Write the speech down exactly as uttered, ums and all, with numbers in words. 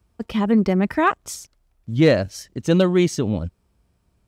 Cabin Democrats? Yes, it's in the recent one.